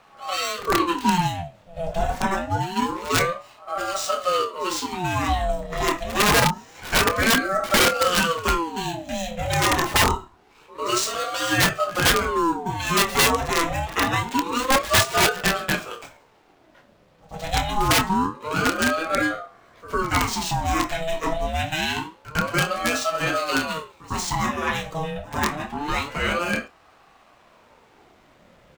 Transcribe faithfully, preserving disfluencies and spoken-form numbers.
Assalamualaikum warahmatullahi wabarakatuh.